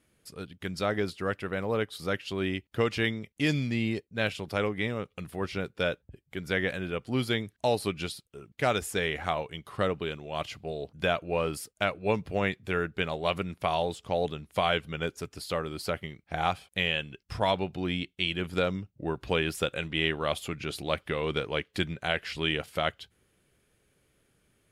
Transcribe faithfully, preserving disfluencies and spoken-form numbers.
Gonzaga's director of analytics was actually coaching in the national title game. Unfortunate that Gonzaga ended up losing. Also, just gotta say how incredibly unwatchable that was. At one point, there had been eleven fouls called in five minutes at the start of the second half, and probably eight of them were plays that N B A refs would just let go that like didn't actually affect